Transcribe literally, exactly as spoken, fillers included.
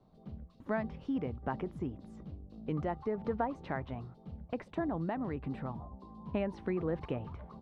front heated bucket seats, inductive device charging, external memory control, hands-free liftgate,